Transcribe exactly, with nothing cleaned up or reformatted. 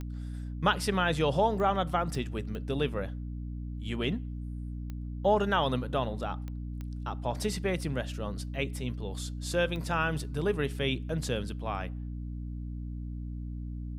Maximise your home ground advantage with McDelivery. You in? Order now on the McDonald's app. At participating restaurants, eighteen plus. Serving times, delivery fee and terms apply.